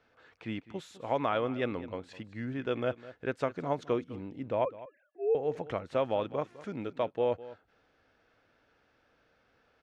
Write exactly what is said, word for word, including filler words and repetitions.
Kripos, han er jo en gjennomgangsfigur i denne rettssaken. Han skal jo inn i dag og forklare seg hva de har funnet da på